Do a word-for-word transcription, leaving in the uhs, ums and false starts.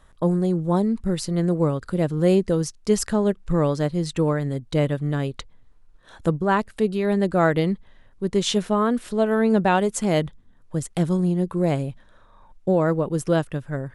Only one person in the world could have laid those discolored pearls at his door in the dead of night. The black figure in the garden, with the chiffon fluttering about its head, was Evelina Gray, or what was left of her.